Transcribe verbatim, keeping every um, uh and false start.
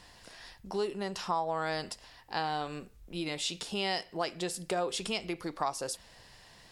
gluten intolerant. Um, you know, she can't like just go, she can't do pre-processed.